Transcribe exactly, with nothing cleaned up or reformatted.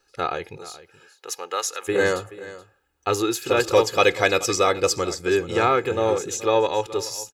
Ereignis. Dass man das erwähnt. Ja, ja. Also ist vielleicht auch gerade keiner zu sagen, dass man das will. Ne? Ja, genau. Ich glaube auch, dass